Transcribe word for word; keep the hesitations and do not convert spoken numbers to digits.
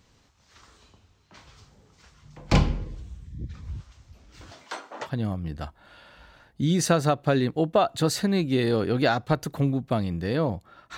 환영합니다. 이사사팔 님, 오빠 저 새내기예요. 여기 아파트 공부방인데요.